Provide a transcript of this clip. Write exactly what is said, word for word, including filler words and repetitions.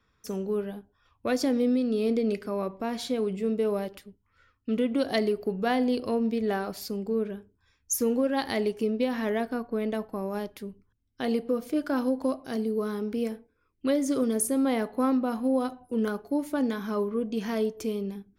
sungura. Wacha mimi niende nikawapashe ujumbe watu. Mdudu alikubali ombi la sungura. Sungura alikimbia haraka kwenda kwa watu. Alipofika huko aliwaambia, mwezi unasema ya kwamba huwa unakufa na haurudi hai tena.